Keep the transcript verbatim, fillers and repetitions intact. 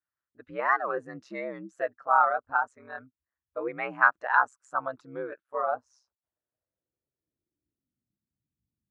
"The piano is in tune," said Clara, passing them, "but we may have to ask someone to move it for us."